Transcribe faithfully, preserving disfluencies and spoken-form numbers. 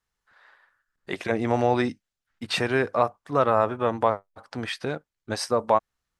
Ekrem İmamoğlu içeri attılar abi. Ben baktım işte. Mesela